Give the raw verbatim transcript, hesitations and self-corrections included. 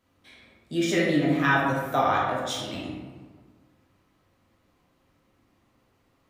You shouldn't even have the thought of cheating.